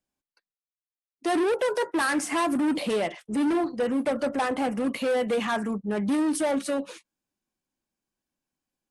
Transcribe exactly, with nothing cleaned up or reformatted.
The root of the plants have root hair. We know the root of the plant have root hair. They have root nodules also.